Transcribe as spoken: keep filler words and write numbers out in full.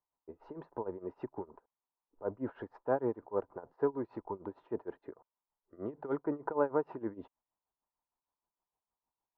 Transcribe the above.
семь с половиной секунд, побивший старый рекорд на целую секунду с четвертью. Не только Николай Васильевич